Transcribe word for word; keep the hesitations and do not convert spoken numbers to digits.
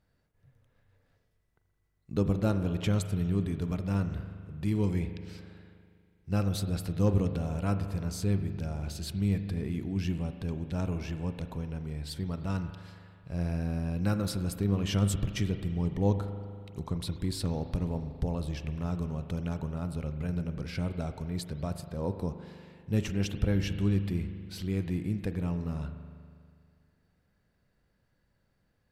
Dobar dan, veličanstveni ljudi, dobar dan, divovi. Nadam se da ste dobro, da radite na sebi, da se smijete i uživate u daru života koji nam je svima dan. E, nadam se da ste imali šansu pročitati moj blog u kojem sam pisao o prvom polazišnom nagonu, a to je nagon nadzora od Brendana Burcharda. Ako niste, bacite oko. Neću nešto previše duljiti, slijedi integralna